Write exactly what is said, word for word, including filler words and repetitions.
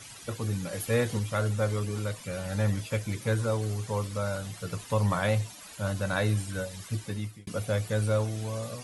تاخد المقاسات ومش عارف بقى، بيقعد يقول لك آه، هنعمل شكل كذا، وتقعد بقى انت تختار معاه. آه، ده انا عايز الحته دي يبقى فيها كذا و-